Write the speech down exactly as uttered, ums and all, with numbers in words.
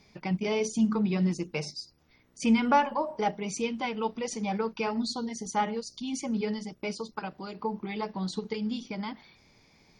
cantidad de cinco millones de pesos. Sin embargo, la presidenta Eglopler señaló que aún son necesarios quince millones de pesos para poder concluir la consulta indígena